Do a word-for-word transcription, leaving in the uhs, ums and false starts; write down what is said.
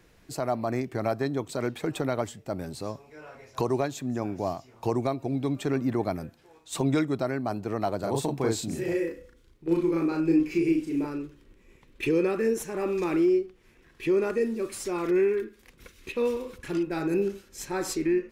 사람만이 변화된 역사를 펼쳐나갈 수 있다면서 거룩한 심령과 거룩한 공동체를 이뤄가는 성결교단을 만들어 나가자고 선포했습니다. 모두가 맞는 기회이지만 변화된 사람만이 변화된 역사를 펴간다는 사실을